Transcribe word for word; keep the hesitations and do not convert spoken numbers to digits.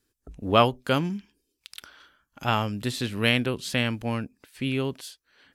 welcome. Um, this is Randall Sanborn Fields,